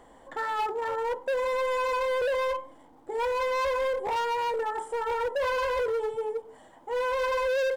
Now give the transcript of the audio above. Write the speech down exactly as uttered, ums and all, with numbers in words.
Ajatele te voglio solo da lì, e il